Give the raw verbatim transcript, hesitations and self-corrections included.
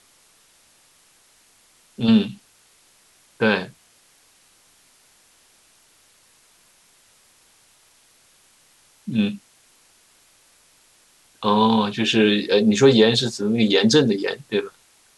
嗯，对，嗯，哦，就是呃，你说炎是指那个炎症的炎，对吧？